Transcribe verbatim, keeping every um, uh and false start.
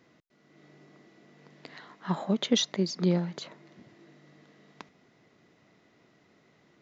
а хочешь ты сделать